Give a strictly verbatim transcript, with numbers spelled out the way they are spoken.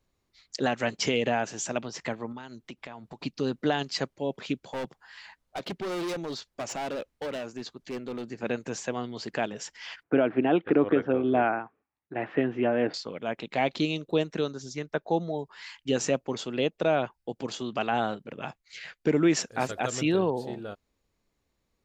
las rancheras, está la música romántica, un poquito de plancha, pop, hip hop. Aquí podríamos pasar horas discutiendo los diferentes temas musicales, pero al final creo que esa es la, la esencia de esto, ¿verdad? Que cada quien encuentre donde se sienta cómodo, ya sea por su letra o por sus baladas, ¿verdad? Pero Luis, ha, ha Exactamente, sido... sí, la,